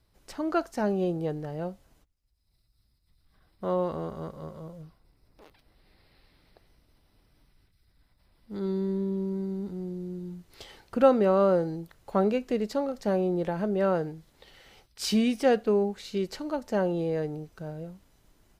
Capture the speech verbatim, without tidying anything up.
청각장애인이었나요? 어, 어, 어, 어, 어. 음, 음. 그러면 관객들이 청각장애인이라 하면 지휘자도 혹시 청각장애인일까요?